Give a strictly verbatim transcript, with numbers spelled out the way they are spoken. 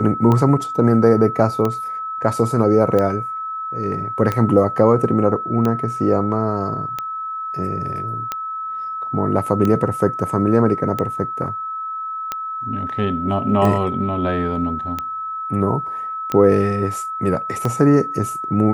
Me gusta mucho también de, de casos, casos en la vida real. Eh, por ejemplo, acabo de terminar una que se llama eh, como La familia perfecta, familia americana perfecta. Ok, no, Eh, no, no la he ido nunca. ¿no? Pues mira, esta serie es muy